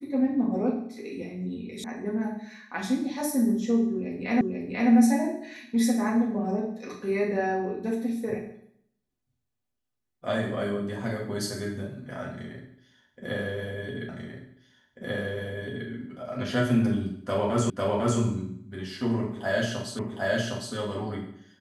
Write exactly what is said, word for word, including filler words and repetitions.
في كمان مهارات يعني أتعلمها عشان يحسّن من شغله، يعني أنا يعني أنا مثلًا نفسي أتعلم مهارات القيادة وإدارة الفرق. أيوه، أيوه، دي حاجة كويسة جدًا، يعني آآ يعني آآ أنا شايف إن التوازن التوازن بين الشغل والحياة الشخصية والحياة الشخصية ضروري.